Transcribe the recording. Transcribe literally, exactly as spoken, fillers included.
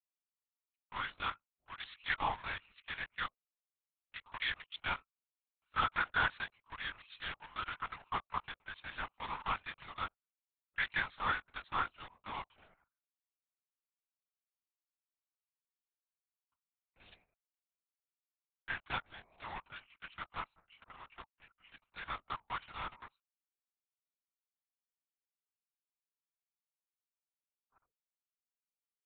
O yüzden bu riski almaya hiç gerek yok. Bir kuru yemişten zaten dersen ki kuru yemişçiye bunları hani ufak paket mesajlar falan hallediyorlar. Mekan sahibi de sadece onu dağıtıyor. Evlendiğinde orada işte çakarsın bir şeyler. O çok büyük bir şey. En azından başın ağrımaz.